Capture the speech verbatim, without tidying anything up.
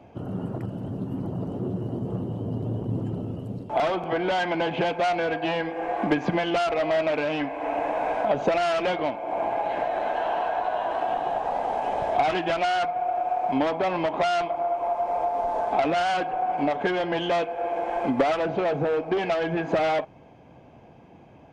औज़ु बिल्लाहि मिनश शैतानिर रजीम बिस्मिल्लाहिर रहमानिर रहीम अस्सलामु अलैकुम। आली जनाब मोहतरम मुकाम अलहाज नक़ीब मिल्लत बारिश असदुद्दीन अवैसी साहब